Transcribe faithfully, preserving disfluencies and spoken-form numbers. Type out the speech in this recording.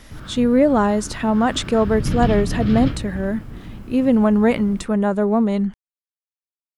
She realized how much Gilbert's letters had meant to her, even when written to another woman.